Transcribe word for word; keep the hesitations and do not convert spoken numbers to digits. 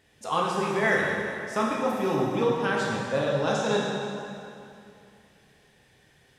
It's honestly varied. Some people feel real passionate that in less than a